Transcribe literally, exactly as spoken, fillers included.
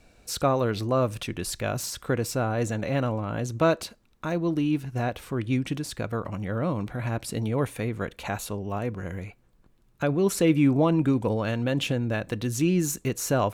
Scholars love to discuss, criticize, and analyze, but I will leave that for you to discover on your own, perhaps in your favorite castle library. I will save you one Google and mention that the disease itself